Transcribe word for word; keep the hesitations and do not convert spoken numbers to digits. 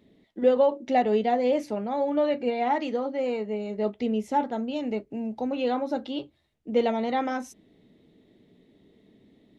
Luego, claro, irá de eso, ¿no? Uno de crear y dos de, de, de optimizar también, de mm, cómo llegamos aquí de la manera más